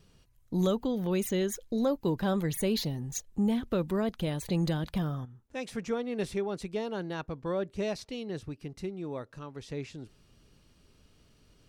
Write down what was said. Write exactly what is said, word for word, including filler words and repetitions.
Local voices, local conversations. Napa Broadcasting dot com. Thanks for joining us here once again on Napa Broadcasting as we continue our conversations.